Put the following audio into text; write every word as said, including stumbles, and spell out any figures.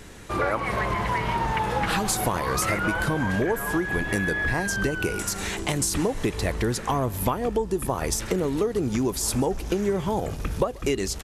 House fires have become more frequent in the past decades, and smoke detectors are a viable device in alerting you of smoke in your home. But it is